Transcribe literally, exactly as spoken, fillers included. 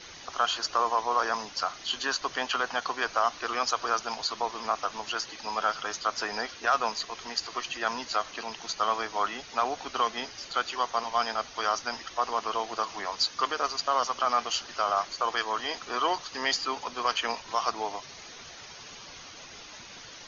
Na trasie Stalowa Wola Jamnica. trzydziestopięcioletnia kobieta, kierująca pojazdem osobowym na tarnobrzeskich numerach rejestracyjnych, jadąc od miejscowości Jamnica w kierunku Stalowej Woli, na łuku drogi straciła panowanie nad pojazdem i wpadła do rowu dachując. Kobieta została zabrana do szpitala w Stalowej Woli. Ruch w tym miejscu odbywa się wahadłowo.